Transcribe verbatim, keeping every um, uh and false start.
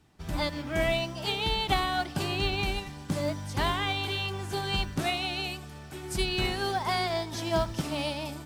And bring it out here, the tidings we bring to you and your king.